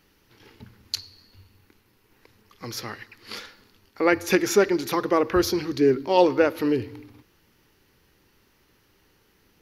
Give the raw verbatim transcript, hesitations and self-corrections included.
I'm sorry. I'd like to take a second to talk about a person who did all of that for me.